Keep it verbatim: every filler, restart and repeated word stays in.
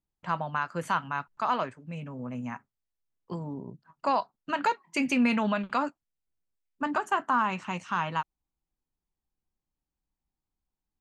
ทำออกมาคือสั่งมาก็อร่อยทุกเมนูอะไรเงี้ยเออก็มันก็จริงๆเมนูมันก็มันก็สไตล์คล้ายๆ